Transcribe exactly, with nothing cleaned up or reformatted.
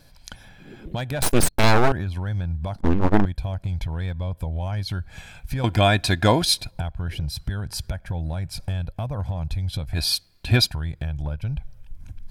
My guest this hour is Raymond Buckley. We're going to be talking to Ray about the Weiser Field Guide to Ghost, Apparition, Spirits, Spectral Lights, and Other Hauntings of his history and legend.